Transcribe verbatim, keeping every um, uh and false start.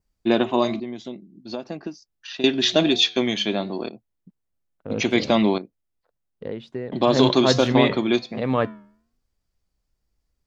Lere falan gidemiyorsun. Zaten kız şehir dışına bile çıkamıyor şeyden dolayı. Evet ya. Köpekten dolayı. Ya işte Bazı hem otobüsler falan hacmi kabul etmiyor. hem